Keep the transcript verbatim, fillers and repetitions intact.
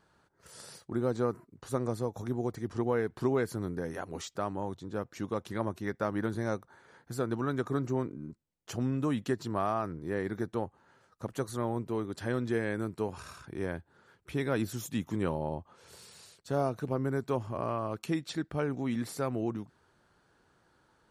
우리가 저 부산 가서 거기 보고 되게 부러워해, 부러워했었는데, 야, 멋있다, 뭐, 진짜 뷰가 기가 막히겠다, 이런 생각 했었는데, 물론 이제 그런 좋은 점도 있겠지만, 예, 이렇게 또 갑작스러운 또 자연재해는 또, 예, 피해가 있을 수도 있군요. 자, 그 반면에 또, 아, 케이 칠팔구일삼오육